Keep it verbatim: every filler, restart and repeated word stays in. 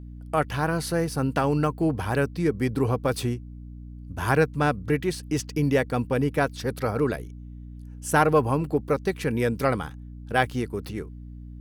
अठार सय सन्ताउन्नको भारतीय विद्रोहपछि भारतमा ब्रिटिस इस्ट इन्डिया कम्पनीका क्षेत्रहरूलाई सार्वभौमको प्रत्यक्ष नियन्त्रणमा राखिएको थियो।